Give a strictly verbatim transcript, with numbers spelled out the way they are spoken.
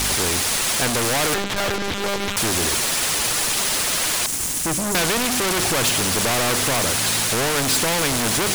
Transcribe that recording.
and the watering pattern is well distributed. If you have any further questions about our products or installing your drip